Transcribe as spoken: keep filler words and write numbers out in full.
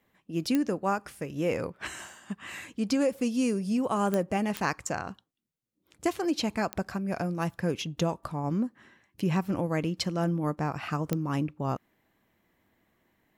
You do the work for you. You do it for you. You are the benefactor. Definitely check out become your own life coach dot com if you haven't already to learn more about how the mind works.